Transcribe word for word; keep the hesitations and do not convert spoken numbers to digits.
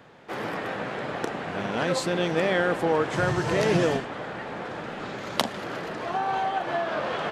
A nice inning there for Trevor Cahill.